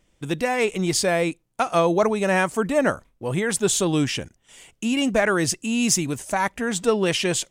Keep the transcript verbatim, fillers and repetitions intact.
to the day and you say, uh-oh, what are we going to have for dinner? Well, here's the solution. Eating better is easy with Factor's delicious